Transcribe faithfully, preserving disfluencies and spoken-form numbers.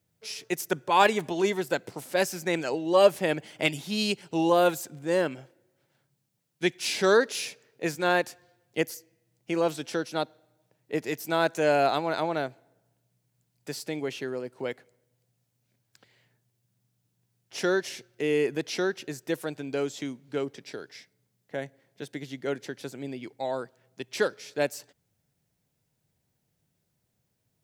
It's the body of believers that profess his name, that love him, and he loves them. The church is not, it's, he loves the church, not, it, it's not, uh, I want I want to distinguish here really quick. Church, uh, the church is different than those who go to church, okay? Just because you go to church doesn't mean that you are the church. That's